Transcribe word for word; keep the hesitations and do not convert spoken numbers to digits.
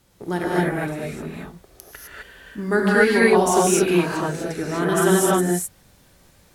let it run away from you. Mercury will also be in conflict with Uranus on this